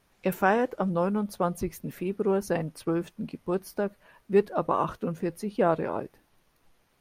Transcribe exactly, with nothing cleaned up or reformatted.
Er feiert am neunundzwanzigsten Februar seinen zwölften Geburtstag, wird aber achtundvierzig Jahre alt.